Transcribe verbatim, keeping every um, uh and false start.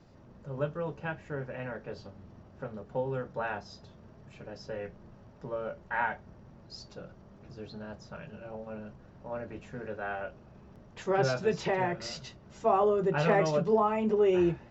The liberal capture of anarchism from the polar blast, should I say, blast, because there's an at sign, and I don't want to. I want to be true to that. Trust the text. Follow the text blindly.